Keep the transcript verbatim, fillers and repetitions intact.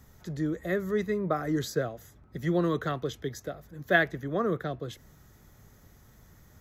to do everything by yourself if you want to accomplish big stuff. In fact, if you want to accomplish